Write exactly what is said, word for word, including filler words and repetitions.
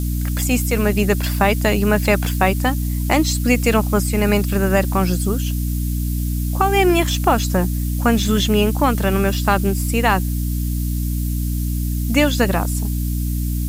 que preciso ter uma vida perfeita e uma fé perfeita antes de poder ter um relacionamento verdadeiro com Jesus? Qual é a minha resposta quando Jesus me encontra no meu estado de necessidade? Deus da graça.